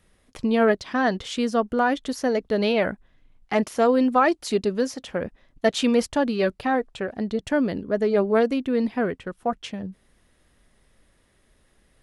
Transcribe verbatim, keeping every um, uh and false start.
Near at hand, she is obliged to select an heir, and so invites you to visit her, that she may study your character and determine whether you are worthy to inherit her fortune.